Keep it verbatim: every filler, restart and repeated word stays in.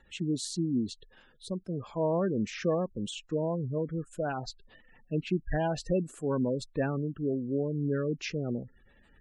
She was seized. Something hard and sharp and strong held her fast, and she passed head foremost down into a warm, narrow channel.